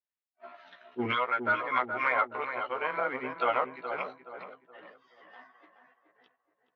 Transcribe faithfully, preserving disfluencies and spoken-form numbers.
Une horretan, emakumeak prozesoren labirintoan aurkitzen.